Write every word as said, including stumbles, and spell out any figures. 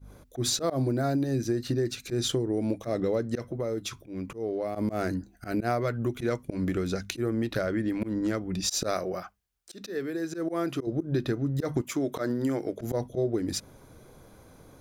Ku ssaawa munaana ez'ekiro ekikeesa olw'omukaaga wajja kubaayo kikunta ow'amaanyi anaaba addukira ku mbiro za kilomita abiri mu nnya buli ssaawa. Kiteeberezebwa nti obudde tebujja kukyuka nnyo okuva ku obwo emisana